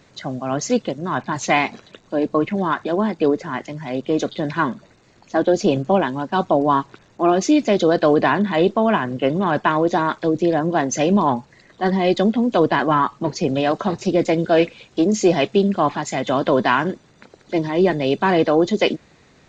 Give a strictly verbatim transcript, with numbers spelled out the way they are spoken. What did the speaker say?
從俄羅斯境內發射。佢補充話，有關嘅調查正係繼續進行。較早前，波蘭外交部話，俄羅斯製造嘅導彈喺波蘭境內爆炸，導致兩個人死亡。但係總統杜達話，目前未有確切嘅證據顯示係邊個發射咗導彈。正喺印尼巴厘島出席